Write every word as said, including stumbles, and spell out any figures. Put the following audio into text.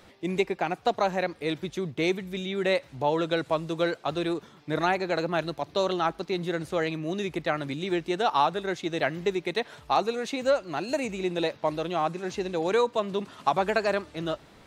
ഇന്ത്യക്ക് കനത്ത പ്രഹരം ഏൽപ്പിച്ചു. ഡേവിഡ് വില്ലിയുടെ ബൗളുകൾ, പന്തുകൾ അതൊരു നിർണായക ഘടകമായിരുന്നു. പത്ത് ഓവറിൽ നാൽപ്പത്തിയഞ്ച് റൺസ് വഴങ്ങി മൂന്ന് വിക്കറ്റാണ് വില്ലി വീഴ്ത്തിയത്. ആദിൽ റഷീദ് രണ്ട് വിക്കറ്റ്. ആദിൽ റഷീദ് നല്ല രീതിയിൽ ഇന്നലെ പന്തെറിഞ്ഞു. ആദിൽ റഷീദിന്റെ ഓരോ പന്തും അപകടകരം എന്ന്